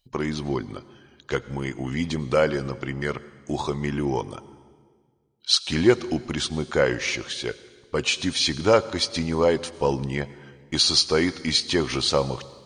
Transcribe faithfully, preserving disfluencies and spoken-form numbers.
произвольно, как мы увидим далее, например, у хамелеона. Скелет у пресмыкающихся почти всегда костеневает вполне и состоит из тех же самых